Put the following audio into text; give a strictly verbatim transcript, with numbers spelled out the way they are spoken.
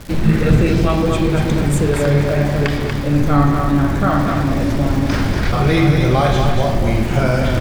If they accomplish, we have to consider very carefully in the current, in our current, I believe that the light of what we've heard